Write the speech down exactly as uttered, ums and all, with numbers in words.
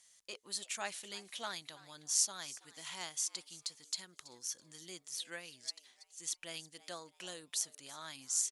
It was a trifle inclined on one side, with the hair sticking to the temples and the lids raised, displaying the dull globes of the eyes.